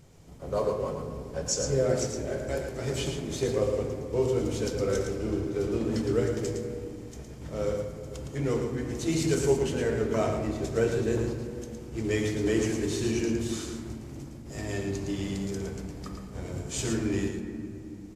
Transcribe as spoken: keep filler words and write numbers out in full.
Another one had said. Yeah, I, I, I have something to say about what both of them said, but I can do it a little indirectly. Uh, you know, it's easy to focus on Erdogan. He's the president. He makes the major decisions, and he uh, uh, certainly